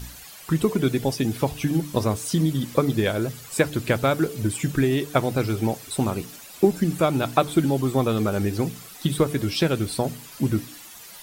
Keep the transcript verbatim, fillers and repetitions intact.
Plutôt que de dépenser une fortune dans un simili-homme idéal, certes capable de suppléer avantageusement son mari. Aucune femme n'a absolument besoin d'un homme à la maison, qu'il soit fait de chair et de sang ou de